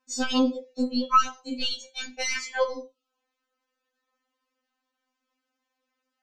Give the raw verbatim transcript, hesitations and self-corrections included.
designed to be up-to-date and fashionable.